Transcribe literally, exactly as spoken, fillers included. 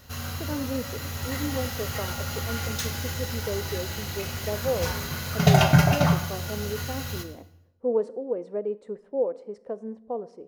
For some reason, even went so far as to enter into secret negotiations with Savoy, and they were supported by Henry Saint-Imier, who was always ready to thwart his cousin's policy.